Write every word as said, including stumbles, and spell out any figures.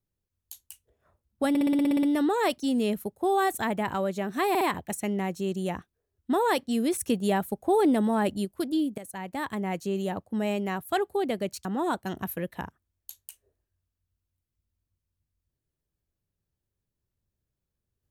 Wanne mawaƙi ne ya fi kowa tsada a wajen haya a ƙasar Najeriya? Mawaƙi Wizkid ya fi kowanne mawaƙi kuɗi da tsada a Najeriya kuma yana farko daga cikin mawaƙan Afirka.